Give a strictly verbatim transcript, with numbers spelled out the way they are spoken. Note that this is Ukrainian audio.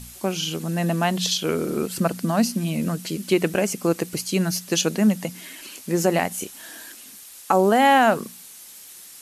Також вони не менш смертоносні, ну, ті, ті депресії, коли ти постійно сидиш один і ти в ізоляції. Але